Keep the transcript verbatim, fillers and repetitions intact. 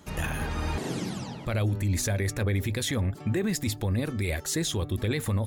Para utilizar esta verificación, debes disponer de acceso a tu teléfono